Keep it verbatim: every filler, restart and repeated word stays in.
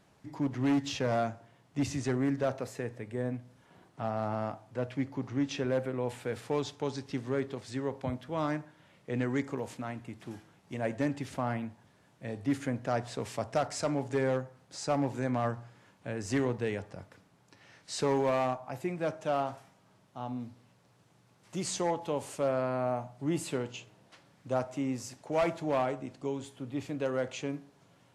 We could reach, uh, this is a real data set again, uh, that we could reach a level of a false positive rate of zero point one and a recall of ninety-two in identifying uh, different types of attacks. Some of, their, some of them are uh, zero-day attack. So uh, I think that uh, um, this sort of uh, research that is quite wide, it goes to different directions,